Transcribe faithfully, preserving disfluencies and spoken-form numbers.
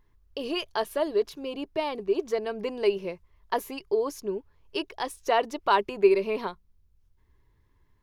ਇਹ ਅਸਲ ਵਿੱਚ ਮੇਰੀ ਭੈਣ ਦੇ ਜਨਮਦਿਨ ਲਈ ਹੈ। ਅਸੀਂ ਉਸ ਨੂੰ ਇੱਕ ਅਸਚਰਜ ਪਾਰਟੀ ਦੇ ਰਹੇ ਹਾਂ।